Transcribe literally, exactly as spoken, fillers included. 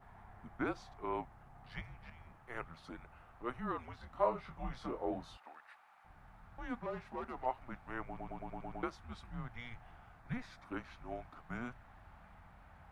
The Best of G G Anderson war hier ein musikalische Grüße aus Deutsch. Bevor wir gleich weitermachen mit mehr Modest, müssen wir die Lichtrechnung mit